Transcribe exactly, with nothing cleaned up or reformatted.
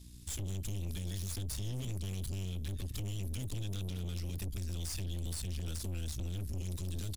second tour des législatives. Dans notre département, deux candidats de la majorité présidentielle vont siéger à l'Assemblée nationale pour une candidate